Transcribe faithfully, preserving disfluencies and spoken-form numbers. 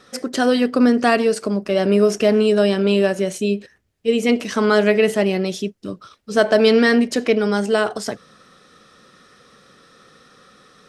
He escuchado yo comentarios como que de amigos que han ido y amigas y así, que dicen que jamás regresarían a Egipto. O sea, también me han dicho que nomás la, o sea,